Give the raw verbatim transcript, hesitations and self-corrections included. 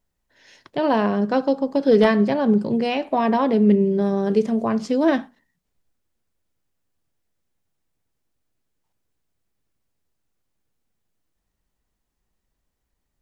Chắc là có có có, có thời gian chắc là mình cũng ghé qua đó để mình ờ, đi tham quan xíu ha.